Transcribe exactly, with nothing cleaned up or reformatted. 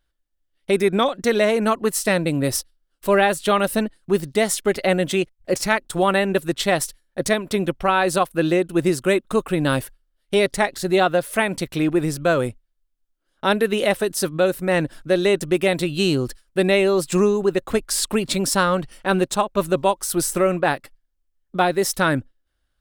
He did not delay notwithstanding this, for as Jonathan, with desperate energy, attacked one end of the chest, attempting to prise off the lid with his great cookery knife, he attacked the other frantically with his bowie. Under the efforts of both men, the lid began to yield, the nails drew with a quick screeching sound, and the top of the box was thrown back. By this time,